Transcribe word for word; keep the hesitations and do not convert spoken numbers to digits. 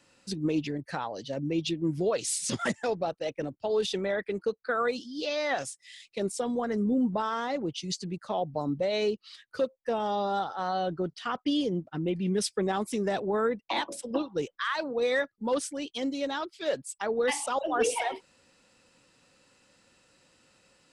was a major in college. I majored in voice, so I know about that. Can a Polish American cook curry? Yes. Can someone in Mumbai, which used to be called Bombay, cook uh, uh, gotapi? And I may be mispronouncing that word. Absolutely. I wear mostly Indian outfits. I wear salwar set.